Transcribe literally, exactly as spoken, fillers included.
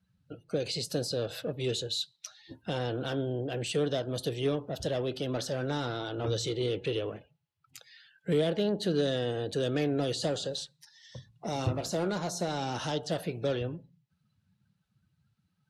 coexistence of, of uses. And I'm, I'm sure that most of you, after a week in Barcelona, know the city pretty well. Regarding to the, to the main noise sources, uh, Barcelona has a high traffic volume